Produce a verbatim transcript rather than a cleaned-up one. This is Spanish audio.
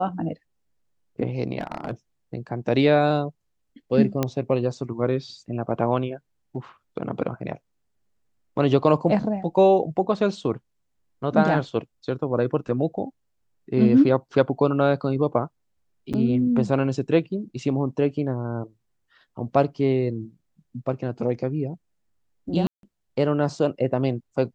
todas maneras. Qué genial. Me encantaría poder conocer por allá esos lugares en la Patagonia. Uf, suena pero genial. Bueno, yo conozco un Es real. poco, un poco hacia el sur, no tan al Ya. sur, ¿cierto? Por ahí por Temuco. Eh, Ujú. fui a, fui a Pucón una vez con mi papá y Mm, empezaron ese trekking. Hicimos un trekking a, a un parque, un parque natural que había. ya. Era una zona, eh, también fue